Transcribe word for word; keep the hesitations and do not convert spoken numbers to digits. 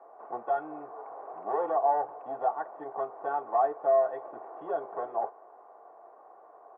Und dann würde auch dieser Aktienkonzern weiter existieren können. Auch